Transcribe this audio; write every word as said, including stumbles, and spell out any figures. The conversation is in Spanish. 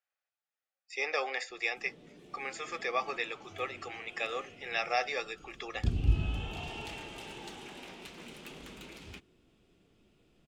Siendo aún estudiante, comenzó su trabajo de locutor y comunicador en la Radio Agricultura.